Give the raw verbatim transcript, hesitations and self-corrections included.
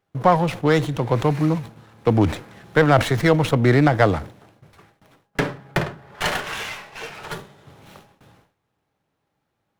πάχος που έχει το Κοτόπουλο το μπούτι. Πρέπει να ψηθεί όμως τον πυρήνα καλά.